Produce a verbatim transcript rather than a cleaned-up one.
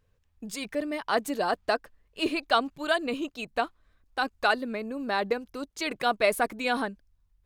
ਜੇਕਰ ਮੈਂ ਅੱਜ ਰਾਤ ਤੱਕ ਇਹ ਕੰਮ ਪੂਰਾ ਨਹੀਂ ਕੀਤਾ ਤਾਂ ਕੱਲ੍ਹ ਮੈਨੂੰ ਮੈਡਮ ਤੋਂ ਝਿੜਕਾਂ ਪੈ ਸਕਦੀਆਂ ਹਨ।